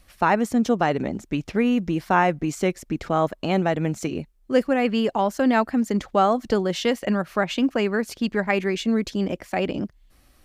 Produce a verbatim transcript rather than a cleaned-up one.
five essential vitamins, B three, B five, B six, B twelve, and vitamin C. Liquid I V also now comes in twelve delicious and refreshing flavors to keep your hydration routine exciting.